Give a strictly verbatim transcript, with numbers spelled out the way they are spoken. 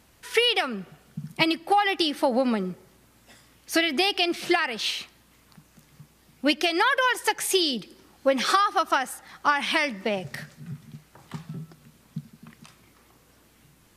freedom and equality for women so that they can flourish. We cannot all succeed when half of us are held back.